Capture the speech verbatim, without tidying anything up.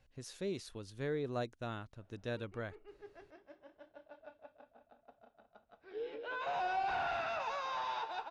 His face was very like that of the dead Abrek.